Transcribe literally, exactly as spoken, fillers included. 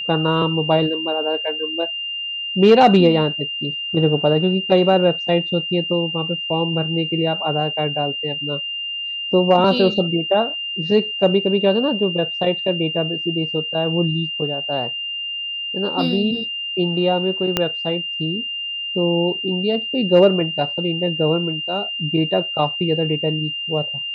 का नाम, mobile number, आधार card number, मेरा भी है हम्म। यहाँ तक कि मेरे को पता है, क्योंकि कई बार वेबसाइट्स होती है तो वहाँ पे फॉर्म भरने के लिए आप आधार कार्ड डालते हैं अपना, तो वहां जी से वो जी। सब डेटा, जैसे कभी कभी क्या होता है ना, जो वेबसाइट का डेटा बेस होता है वो लीक हो जाता है है ना। अभी हम्म हम्म इंडिया में कोई वेबसाइट थी, तो इंडिया की कोई गवर्नमेंट का, सॉरी इंडिया गवर्नमेंट का डेटा, काफी ज्यादा डेटा लीक हुआ था।